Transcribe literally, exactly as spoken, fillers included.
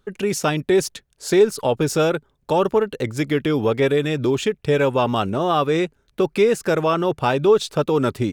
Laboratory scientist, cells officer, corporate executive વગેરેને દોષિત ઠેરવવામાં ન આવે, તો કેસ કરવાનો ફાયદો જ થતો નથી.